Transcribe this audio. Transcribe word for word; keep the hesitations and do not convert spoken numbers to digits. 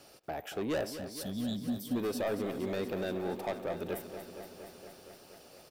Actually, yes. So you beat through this argument you make, and then we'll talk about the difference.